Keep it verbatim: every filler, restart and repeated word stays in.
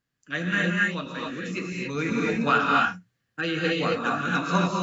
ngày hôm nay còn phải đối diện với hậu quả hay hệ quả nào không?